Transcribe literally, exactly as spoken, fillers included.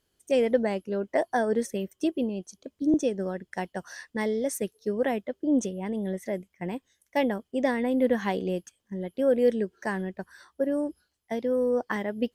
ചെയ്തിട്ട് ബാക്കിലോട്ട് ഒരു സേഫ്റ്റി പിൻ വെച്ചിട്ട് പിൻ ചെയ്ത് കൊടുക്കുക കേട്ടോ. നല്ല സെക്യൂറായിട്ട് പിൻ ചെയ്യാൻ നിങ്ങൾ ശ്രദ്ധിക്കണേ. കണ്ടോ, ഇതാണ് അതിൻ്റെ ഒരു ഹൈലൈറ്റ്. നല്ല അടിപൊളി ഒരു ലുക്കാണ് കേട്ടോ. ഒരു ഒരു അറബിക്